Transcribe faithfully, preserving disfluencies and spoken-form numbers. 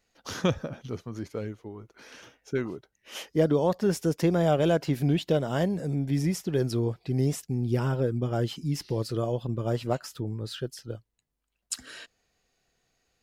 dass man sich da Hilfe holt. Sehr gut. Ja, du ordnest das Thema ja relativ nüchtern ein. Wie siehst du denn so die nächsten Jahre im Bereich E-Sports oder auch im Bereich Wachstum? Was schätzt du da?